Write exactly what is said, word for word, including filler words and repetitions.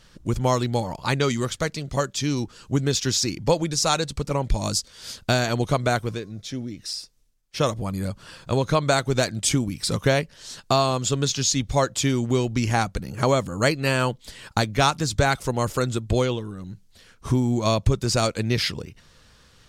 with Marley Marl. I know you were expecting part two with Mister C, but we decided to put that on pause, uh, and we'll come back with it in two weeks. Shut up, Juanito. And we'll come back with that in two weeks, okay? Um, so Mister C part two will be happening. However, right now, I got this back from our friends at Boiler Room, who uh, put this out initially.